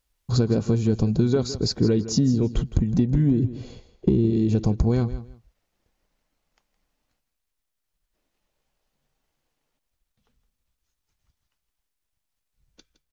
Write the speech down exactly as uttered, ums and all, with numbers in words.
C'est pour ça qu'à la fois j'ai dû attendre deux heures, c'est parce que l'I T ils ont tout depuis le début et, et j'attends pour rien.